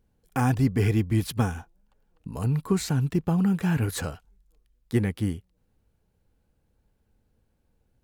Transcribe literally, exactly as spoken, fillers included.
आँधीबेहरी बिचमा मनको शान्ति पाउन गाह्रो छ, किनकि